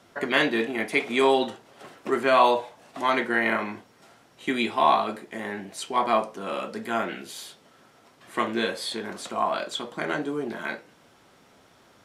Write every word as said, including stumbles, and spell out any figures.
Recommended, you know, take the old Revell Monogram Huey Hog and swap out the, the guns from this and install it. So I plan on doing that.